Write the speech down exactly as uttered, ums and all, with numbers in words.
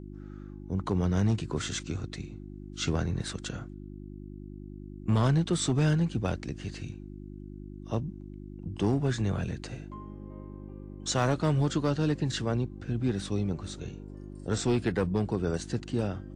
उनको मनाने की कोशिश की होती, शिवानी ने सोचा। मां ने तो सुबह आने की बात लिखी थी, अब दो बजने वाले थे। सारा काम हो चुका था, लेकिन शिवानी फिर भी रसोई में घुस गई। रसोई के डब्बों को व्यवस्थित किया